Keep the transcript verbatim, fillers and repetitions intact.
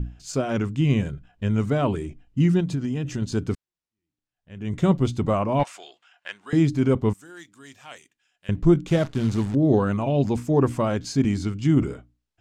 side of Gihon, in the valley, even to the entrance at the and encompassed about Ophel, and raised it up a very great height, and put captains of war in all the fortified cities of Judah.